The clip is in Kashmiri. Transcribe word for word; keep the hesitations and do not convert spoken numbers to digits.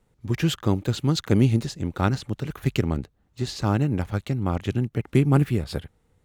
بہٕ چھس قیمتس منٛز کمی ہنٛدس امکانس متعلق فکر مند ز سانین نفع کین مارجینن پیٹھ پیٚیہ منفی اثر۔